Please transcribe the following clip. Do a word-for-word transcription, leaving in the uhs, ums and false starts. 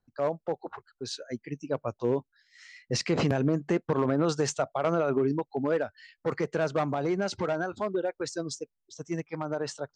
complicado un poco porque pues hay crítica para todo, es que finalmente por lo menos destaparon el algoritmo como era, porque tras bambalinas por ahí al fondo era cuestión, usted, usted tiene que mandar extractos